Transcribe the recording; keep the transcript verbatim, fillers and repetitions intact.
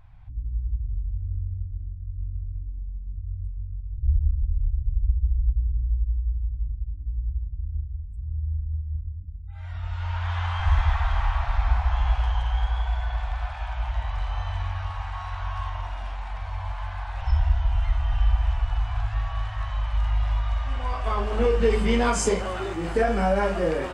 Vina se, usted me da que